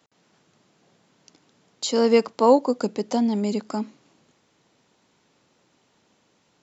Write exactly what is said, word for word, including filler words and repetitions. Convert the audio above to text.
человек паук и капитан америка